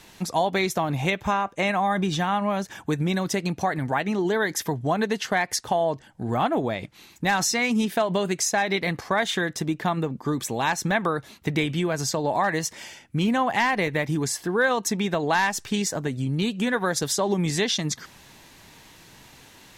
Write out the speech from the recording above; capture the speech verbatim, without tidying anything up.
all based on hip-hop and R and B genres, with Mino taking part in writing lyrics for one of the tracks called Runaway. Now, saying he felt both excited and pressured to become the group's last member to debut as a solo artist, Mino added that he was thrilled to be the last piece of the unique universe of solo musicians